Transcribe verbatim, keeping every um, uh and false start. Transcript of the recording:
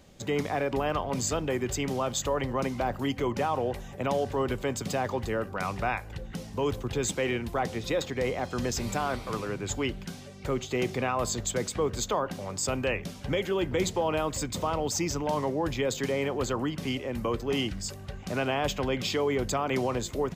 game at Atlanta on Sunday, the team will have starting running back Rico Dowdle and All-Pro defensive tackle Derek Brown back. Both participated in practice yesterday after missing time earlier this week. Coach Dave Canales expects both to start on Sunday. Major League Baseball announced its final season-long awards yesterday, and it was a repeat in both leagues. In the National League, Shohei Ohtani won his fourth